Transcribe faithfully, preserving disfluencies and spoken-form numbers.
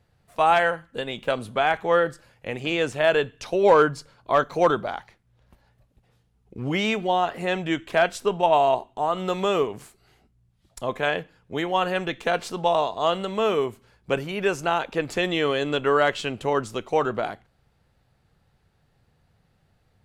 fire, then he comes backwards, and he is headed towards our quarterback. We want him to catch the ball on the move, okay? We want him to catch the ball on the move, but he does not continue in the direction towards the quarterback.